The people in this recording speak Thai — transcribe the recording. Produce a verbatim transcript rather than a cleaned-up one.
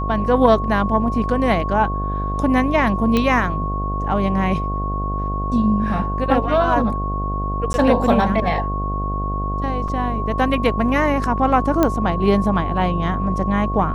มันก็เวิร์กนะเพราะบางทีก็เหนื่อยก็คนนั้นอย่างคนนี้อย่างเอายังไงจริงค่ะก็เลยว่าสนุกคนละแบบใช่ใช่แต่ตอนเด็กๆมันง่ายค่ะเพราะเราถ้าเกิดสมัยเรียนสมัยอะไรอย่างเงี้ยมันจะง่ายกว่า